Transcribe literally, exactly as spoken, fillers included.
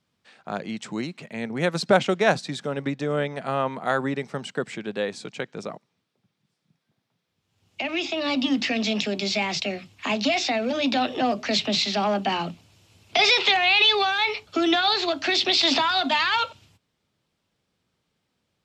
uh, each week. And we have a special guest who's going to be doing um, our reading from Scripture today. So check this out. Everything I do turns into a disaster. I guess I really don't know what Christmas is all about. Isn't there anyone who knows what Christmas is all about?